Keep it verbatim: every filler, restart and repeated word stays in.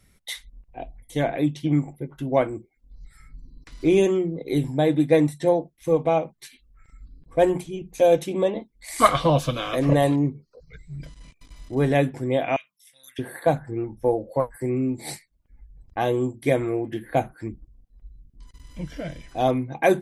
to eighteen fifty-one. Ian is maybe going to talk for about twenty, thirty minutes. About half an hour. And probably. Then we'll open it up for discussion, for questions and general discussion. Okay. Um. Okay.